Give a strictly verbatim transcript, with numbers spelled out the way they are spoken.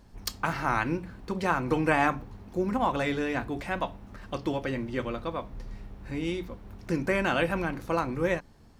อาหารทุกอย่างโรงแรมกูไม่ต้องออกอะไรเลยอ่ะกูแค่แบบเอาตัวไปอย่างเดียวแล้วก็แบบเฮ้ยแบบตื่นเต้นอ่ะแล้วได้ทำงานกับฝรั่งด้วย